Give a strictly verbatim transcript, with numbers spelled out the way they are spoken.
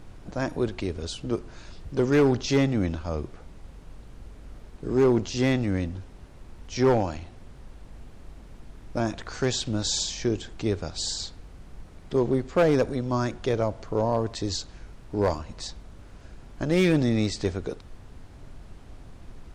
That would give us the, the real genuine hope, the real genuine joy that Christmas should give us. Lord, we pray that we might get our priorities right. And even in these difficult